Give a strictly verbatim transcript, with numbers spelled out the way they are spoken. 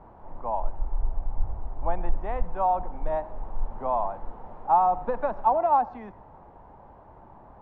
God. When the dead dog met God. Uh, but first, I want to ask you